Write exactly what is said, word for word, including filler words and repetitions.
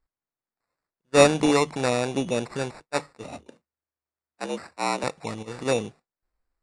Then the old man began to inspect the attic, and he saw that one was loose.